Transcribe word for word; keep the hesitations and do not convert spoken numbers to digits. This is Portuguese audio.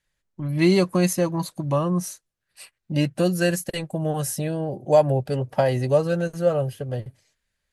Vi, eu conheci alguns cubanos e todos eles têm em comum assim o, o amor pelo país, igual os venezuelanos também.